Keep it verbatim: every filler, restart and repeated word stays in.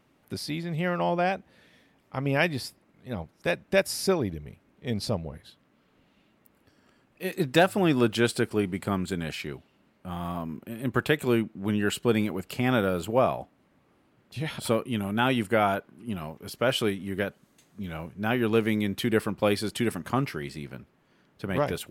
the season here and all that. I mean, I just, you know, that that's silly to me in some ways. It, it definitely logistically becomes an issue, um, in particularly when you're splitting it with Canada as well. Yeah. So, you know, now you've got, you know, especially you got, you know, now you're living in two different places, two different countries even to make right. this